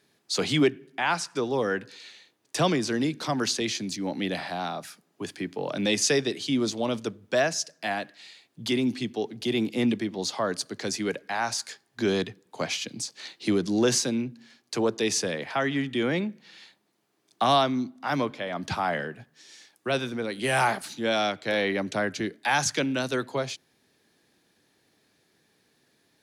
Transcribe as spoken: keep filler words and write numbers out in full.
So he would ask the Lord, tell me, is there any conversations you want me to have with people? And they say that he was one of the best at getting people, getting into people's hearts because he would ask good questions. He would listen to what they say. How are you doing? Um, I'm okay, I'm tired. Rather than be like, yeah, yeah, okay, I'm tired too. Ask another question.